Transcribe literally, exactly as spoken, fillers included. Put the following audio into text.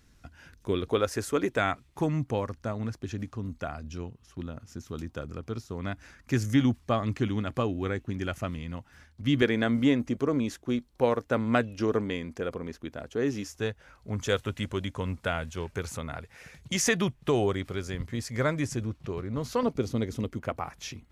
col, con la sessualità comporta una specie di contagio sulla sessualità della persona, che sviluppa anche lui una paura e quindi la fa meno. Vivere in ambienti promiscui porta maggiormente alla promiscuità, cioè esiste un certo tipo di contagio personale. I seduttori, per esempio, i grandi seduttori, non sono persone che sono più capaci,